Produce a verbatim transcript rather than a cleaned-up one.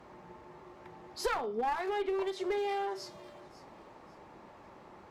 So, why am I doing this, you may ask?